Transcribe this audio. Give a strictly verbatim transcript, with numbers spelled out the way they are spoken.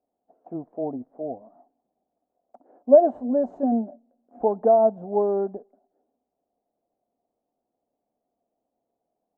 through forty-four. Let us listen for God's word